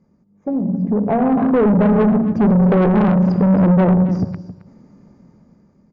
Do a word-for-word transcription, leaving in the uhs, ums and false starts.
Thanks to all who volunteered for us from awards.